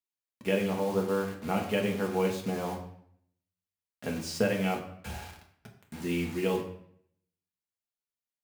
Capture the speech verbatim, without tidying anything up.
getting a hold of her, not getting her voicemail, and setting up the real